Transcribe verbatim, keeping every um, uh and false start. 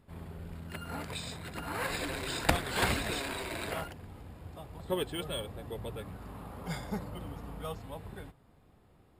Kāpēc jūs nevarat neko pateikt? Kur mēs tur braucam apakaļ?